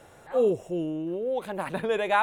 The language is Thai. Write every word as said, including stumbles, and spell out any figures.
โอ้โหขนาดนั้นเลยนะครับ